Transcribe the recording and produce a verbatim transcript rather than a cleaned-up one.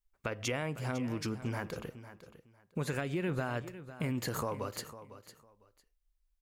و جنگ هم وجود نداره. متغیر بعد انتخابات.